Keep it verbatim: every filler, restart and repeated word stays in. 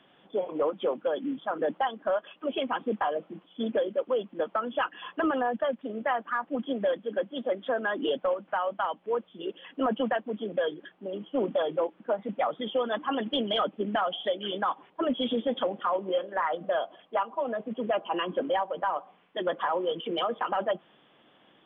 就有九个以上的弹壳，那么现场是摆了十七个一个位置的方向。那么呢，在停在它附近的这个计程车呢，也都遭到波及。那么住在附近的民宿的游客是表示说呢，他们并没有听到声音哦，他们其实是从桃园来的，然后呢是住在台南，准备要回到这个桃园去，没有想到在